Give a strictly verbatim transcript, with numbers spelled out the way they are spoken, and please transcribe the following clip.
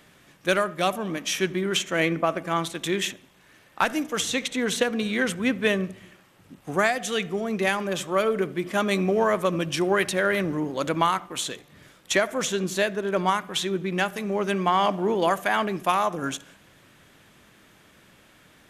that our government should be restrained by the Constitution. I think for sixty or seventy years, we've been gradually going down this road of becoming more of a majoritarian rule, a democracy. Jefferson said that a democracy would be nothing more than mob rule. Our founding fathers